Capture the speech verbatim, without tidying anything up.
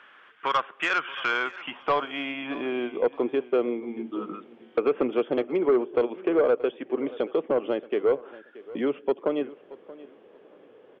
Po raz pierwszy w historii, odkąd jestem prezesem Zrzeszenia Gmin Województwa Lubuskiego, ale też i burmistrzem Krosna Odrzańskiego, już pod koniec